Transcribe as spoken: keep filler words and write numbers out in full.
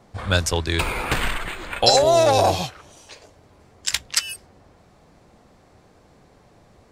mental, dude. Oh!